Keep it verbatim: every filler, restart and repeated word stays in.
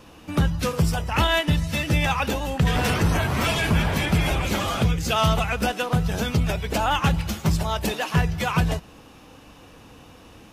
درست عين الدنيا علومه زارع بذرة همه بقاعك اصوات الحق على